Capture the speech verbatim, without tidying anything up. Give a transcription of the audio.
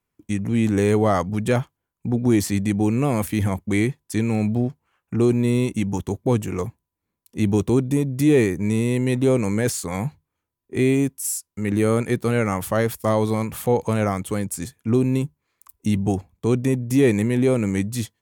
ìlú ilẹ̀ wa Àbújá. Gbogbo èsì ìdìbò náà fi hàn pé Tinubu ló ní ìbò tó pọ̀ jùlọ. Ìbò tó dín díẹ̀ ní mílíọ̀nù mẹ́sàn-án eight million eight hundred five thousand four hundred twenty ló ní. Ìbò tó dín díẹ̀ ní mílíọ̀nù méjì